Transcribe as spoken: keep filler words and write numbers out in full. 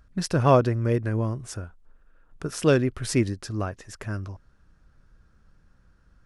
Mister Harding made no answer, but slowly proceeded to light his candle.